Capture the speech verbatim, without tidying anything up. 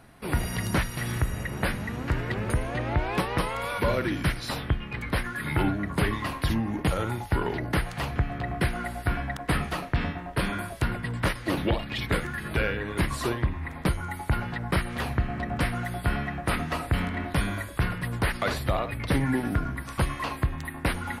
Bodies moving to and fro. Watch them dancing. I start to move.